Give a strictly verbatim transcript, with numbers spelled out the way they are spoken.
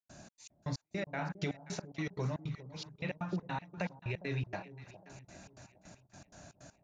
Considera que un desarrollo económico genera una alta calidad de vida.